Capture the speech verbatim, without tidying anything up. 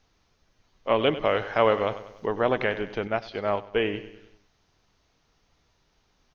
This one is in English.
Olimpo, however, were relegated to Nacional B.